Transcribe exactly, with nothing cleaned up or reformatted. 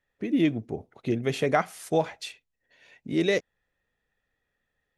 Perigo, pô, porque ele vai chegar forte. E ele é